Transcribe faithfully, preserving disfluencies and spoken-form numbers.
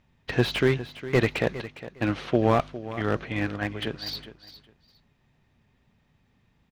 History, etiquette in four European languages.